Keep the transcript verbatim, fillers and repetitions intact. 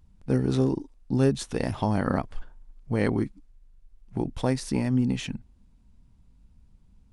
There is a ledge there higher up where we will place the ammunition.